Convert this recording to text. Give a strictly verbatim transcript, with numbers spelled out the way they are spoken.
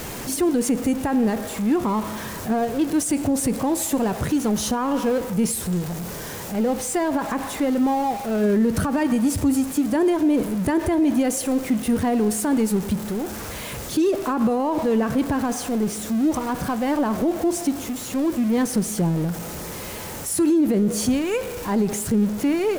de cet état de nature hein, euh, et de ses conséquences sur la prise en charge des sourds. Elle observe actuellement euh, le travail des dispositifs d'intermédiation culturelle au sein des hôpitaux qui abordent la réparation des sourds à travers la reconstitution du lien social. Soline Ventier, à l'extrémité,